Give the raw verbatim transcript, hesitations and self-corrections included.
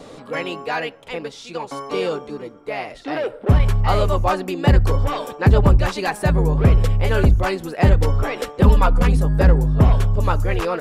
Granny got a cane, but she gon' still do the dash. Ay. All of her bars be medical. Not just one gun, she got several. Ain't know these brownies was edible. Then with my granny so federal. Put my granny on